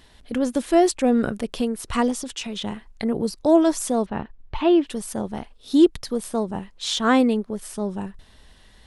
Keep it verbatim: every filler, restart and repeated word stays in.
It was the first room of the king's palace of treasure, and it was all of silver, paved with silver, heaped with silver, shining with silver.